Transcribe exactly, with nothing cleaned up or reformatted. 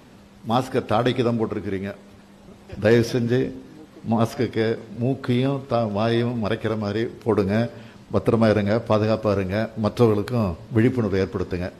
மாஸ்கை தாடைக்கு தான் போட்டிருக்கிறீங்க. தயவு செஞ்சு மாஸ்க்கு மூக்கையும் வாயும் மறைக்கிற மாதிரி போடுங்க. பத்திரமா இருங்க, பாதுகாப்பா இருங்க, மற்றவர்களுக்கும் விழிப்புணர்வு ஏற்படுத்துங்க.